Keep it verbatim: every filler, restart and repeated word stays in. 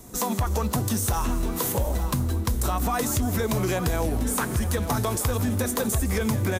Sans pas compte pour qui ça fort. Travail si vous voulez mon remède. Sacrifiez pas gangster, vite tester si grain nous plein.